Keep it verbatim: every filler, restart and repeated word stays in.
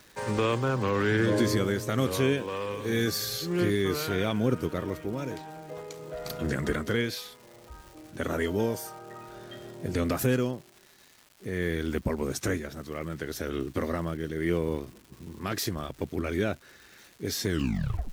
La noticia de esta noche es que se ha muerto Carlos Pumares, el de Antena tres, de Radio Voz, el de Onda Cero, el de Polvo de Estrellas, naturalmente, que es el programa que le dio máxima popularidad. Es el